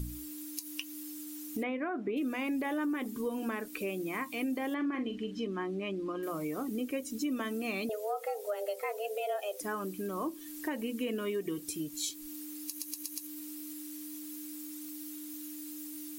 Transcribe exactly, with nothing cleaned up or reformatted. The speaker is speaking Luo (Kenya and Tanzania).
Nairobi, ma en dala maduong' mar Kenya, en dala ma nigi ji mang'eny moloyo nikech ji mang'eny wuok e gwenge ka gibiro e taondno ka gigeno yudo tich.